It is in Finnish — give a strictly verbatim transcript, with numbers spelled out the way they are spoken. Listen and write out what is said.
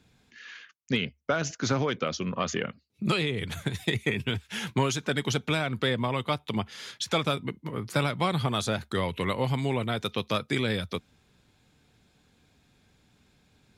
Niin, pääsitkö sä hoitaa sun asian? No ei, ei. Mä olin sitten niin kuin se plan B, mä aloin katsomaan. Sitten tällä vanhana sähköautoilla, onhan mulla näitä tota, tilejä. Tot...